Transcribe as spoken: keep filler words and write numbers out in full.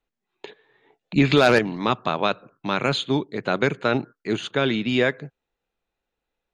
Irlaren mapa bat marraztu eta bertan euskal hiriak